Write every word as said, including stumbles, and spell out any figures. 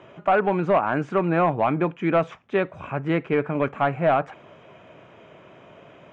딸 보면서 안쓰럽네요. 완벽주의라 숙제, 과제 계획한 걸 다 해야